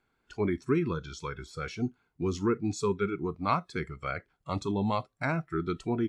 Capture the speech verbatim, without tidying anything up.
twenty-three legislative session was written so that it would not take effect until a month after the twenty